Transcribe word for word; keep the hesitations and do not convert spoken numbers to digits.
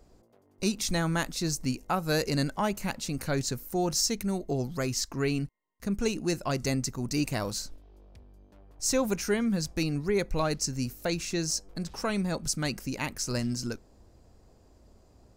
Each now matches the other in an eye-catching coat of Ford Signal or Race Green, complete with identical decals. Silver trim has been reapplied to the fascias and chrome helps make the axle ends look